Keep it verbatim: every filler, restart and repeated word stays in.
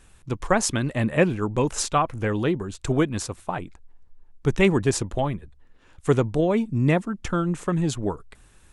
The pressman and editor both stopped their labors to witness a fight, but they were disappointed, for the boy never turned from his work.